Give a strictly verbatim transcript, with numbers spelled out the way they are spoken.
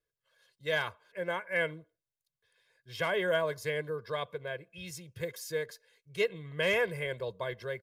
Yeah, and I, and Jaire Alexander dropping that easy pick six, getting manhandled by Drake